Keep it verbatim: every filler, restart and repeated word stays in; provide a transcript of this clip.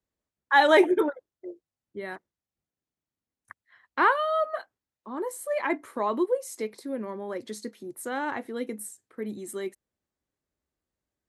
I like the way yeah. Um, honestly, I'd probably stick to a normal, like, just a pizza. I feel like it's pretty easily